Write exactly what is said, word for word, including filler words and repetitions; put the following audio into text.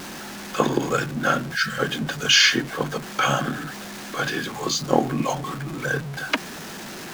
The lead nut tried into the shape of the pan, but it was no longer lead.